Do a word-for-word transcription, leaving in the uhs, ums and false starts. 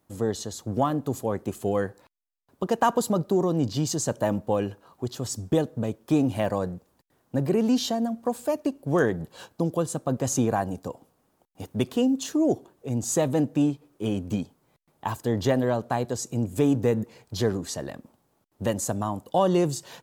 verses one to forty-four. Pagkatapos magturo ni Jesus sa temple, which was built by King Herod, nag-release siya ng prophetic word tungkol sa pagkasira nito. It became true in seventy A D, after General Titus invaded Jerusalem. Then sa Mount Olives,